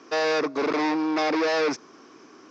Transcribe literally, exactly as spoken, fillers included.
Green Marius